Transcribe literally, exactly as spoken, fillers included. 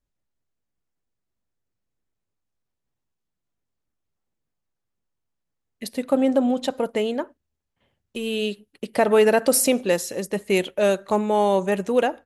Estoy comiendo mucha proteína y, y carbohidratos simples, es decir, eh, como verdura.